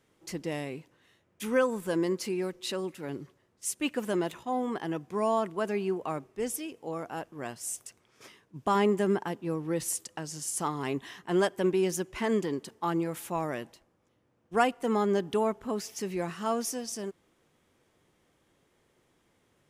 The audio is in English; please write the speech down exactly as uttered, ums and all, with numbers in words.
today. Drill them into your children. Speak of them at home and abroad, whether you are busy or at rest. Bind them at your wrist as a sign, and let them be as a pendant on your forehead. Write them on the doorposts of your houses and